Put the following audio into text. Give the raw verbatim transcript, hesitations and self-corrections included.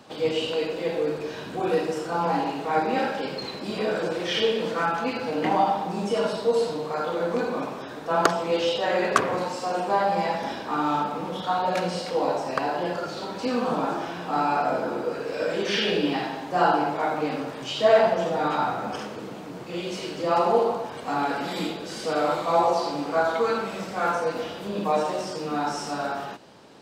Я считаю, требует более доскональной проверки и разрешения конфликта, но не тем способом, который выбран, потому что я считаю, это просто создание а, ну, скандальной ситуации. А для конструктивного а, решения данной проблемы, считаю, нужно перейти в диалог а, и с руководством городской администрации, и непосредственно с